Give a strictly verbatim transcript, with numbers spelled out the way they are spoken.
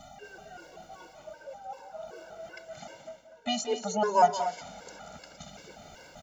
Песни познавать.